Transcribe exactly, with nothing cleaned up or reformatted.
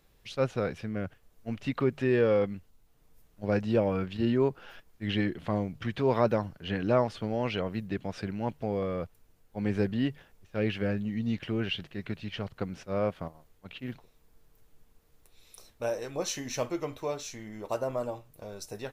Ça, ça c'est me- mon petit côté, euh, on va dire, euh, vieillot. C'est que j'ai, enfin, plutôt radin. J'ai, là, en ce moment, j'ai envie de dépenser le moins pour, euh, pour mes habits. Et c'est vrai que je vais à Uniqlo, j'achète quelques t-shirts comme ça, enfin, tranquille, quoi. Bah, et moi, je suis, je suis un peu comme toi, je suis radin malin. Euh, c'est-à-dire